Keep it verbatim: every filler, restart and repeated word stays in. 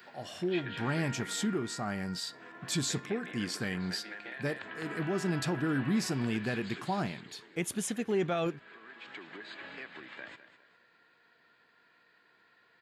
a whole branch of pseudoscience to support these things that it, it wasn't until very recently that it declined. It's specifically about